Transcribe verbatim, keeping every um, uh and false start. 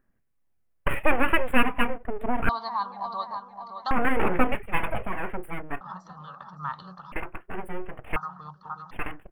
واضح على الموضوع ده. حاسه انه مع قله الحب